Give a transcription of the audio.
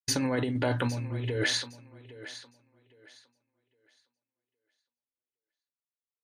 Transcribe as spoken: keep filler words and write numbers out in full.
nationwide impact among readers.